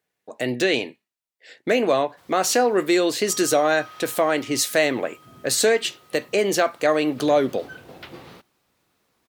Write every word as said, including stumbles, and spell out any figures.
and Dean. Meanwhile, Marcel reveals his desire to find his family, a search that ends up going global.